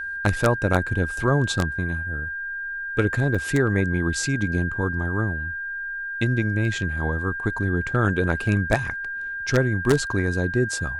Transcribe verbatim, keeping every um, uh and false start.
I felt that I could have thrown something at her, but a kind of fear made me recede again toward my room. Indignation, however, quickly returned, and I came back, treading briskly as I did so.